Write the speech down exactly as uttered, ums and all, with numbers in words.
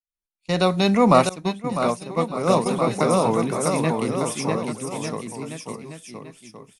ხედავდნენ, რომ არსებობს მსგავსება ყველა ოთხკუთხა ცხოველის წინა კიდურს შორის.